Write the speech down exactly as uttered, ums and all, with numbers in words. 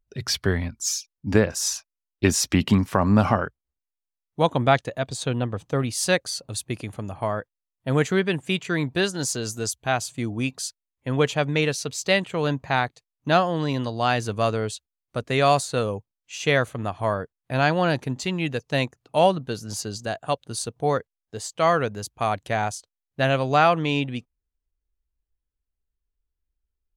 experience. This is Speaking from the Heart. Welcome back to episode number thirty-six of Speaking from the Heart, in which we've been featuring businesses this past few weeks in which have made a substantial impact not only in the lives of others, but they also share from the heart. And I want to continue to thank all the businesses that helped to support the start of this podcast that have allowed me to be